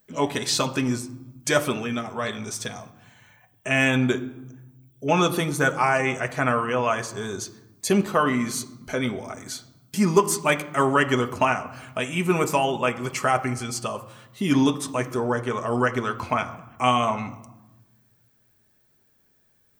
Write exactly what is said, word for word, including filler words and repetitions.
okay, something is definitely not right in this town. And one of the things that I, I kind of realized is Tim Curry's Pennywise, he looks like a regular clown. Like, even with all like the trappings and stuff, he looked like the regular a regular clown. Um,